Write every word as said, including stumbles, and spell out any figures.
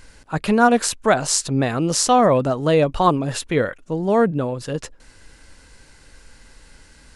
I cannot express to man the sorrow that lay upon my spirit. The Lord knows it.